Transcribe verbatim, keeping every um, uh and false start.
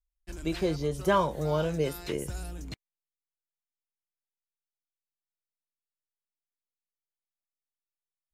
because you don't want to miss this.